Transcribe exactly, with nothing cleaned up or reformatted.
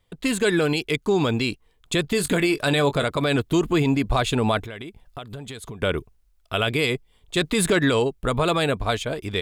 ఛత్తీస్గఢ్లోని ఎక్కువ మంది ఛత్తీస్గఢీ అనే ఒక రకమైన తూర్పు హిందీ భాషను మాట్లాడి, అర్థం చేసుకుంటారు, అలాగే ఛత్తీస్గఢ్లో ప్రబలమైన భాష ఇదే.